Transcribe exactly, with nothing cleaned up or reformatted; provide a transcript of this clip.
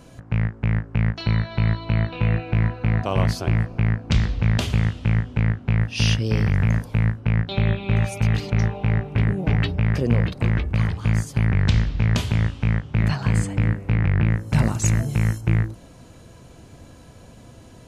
Talassem. Šetnje. Pusti priču. U ovom trenutku. Talasanje. Talasanje. Talasanje.